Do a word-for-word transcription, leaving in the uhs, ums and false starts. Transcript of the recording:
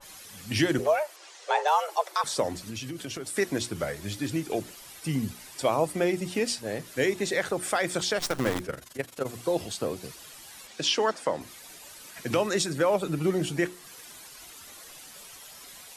Jeu de bois, maar dan op afstand. Dus je doet een soort fitness erbij. Dus het is niet op tien, twaalf metertjes. Nee, nee het is echt op vijftig, zestig meter. Je hebt het over kogelstoten. Een soort van. En dan is het wel de bedoeling zo dicht...